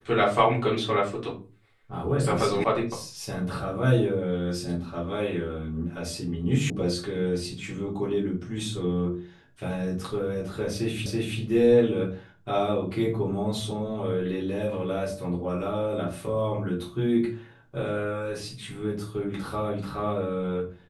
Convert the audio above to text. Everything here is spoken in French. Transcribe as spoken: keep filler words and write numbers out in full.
peu la forme comme sur la photo. Ah ouais, C'est en mais phase c'est trois D, quoi. c'est un travail, euh, c'est un travail euh, assez minutieux parce que si tu veux coller le plus, euh, enfin être, être assez, fi- assez fidèle à ok comment sont euh, les lèvres là, à cet endroit-là, la forme, le truc. Euh, si tu veux être ultra ultra euh,